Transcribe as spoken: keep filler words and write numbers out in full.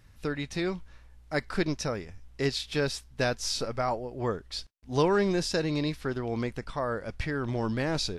thirty-two? I couldn't tell you. It's just that's about what works. Lowering this setting any further will make the car appear more massive.